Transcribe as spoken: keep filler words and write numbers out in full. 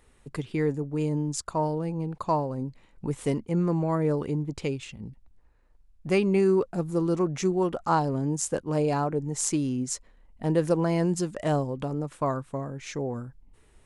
I could hear the winds calling and calling with an immemorial invitation. They knew of the little jeweled islands that lay out in the seas, and of the lands of eld on the far, far shore.